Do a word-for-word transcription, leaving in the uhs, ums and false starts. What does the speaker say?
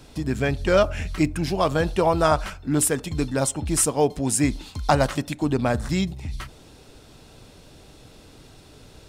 de vingt heures. Et toujours à vingt heures, on a le Celtic de Glasgow qui sera opposé à l'Atlético de Madrid.